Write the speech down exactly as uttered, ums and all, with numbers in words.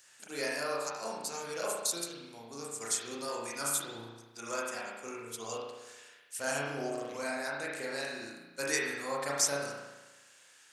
يعني هو حقهم بصراحة بيلاقوا فرصتهم موجودة في برشلونة وبينافسوا دلوقتي على كل البطولات. فاهم و- ويعني عندك كمان بادئ من هو كام سنة.